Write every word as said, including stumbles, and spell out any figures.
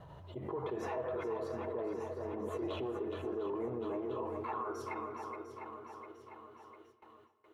He put his headcloth in place and secured it with a ring made of calcium.